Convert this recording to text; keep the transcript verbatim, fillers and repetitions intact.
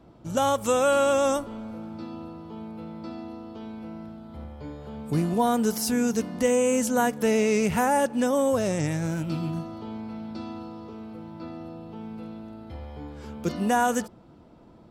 Lover, we wandered through the days like they had no end. But now that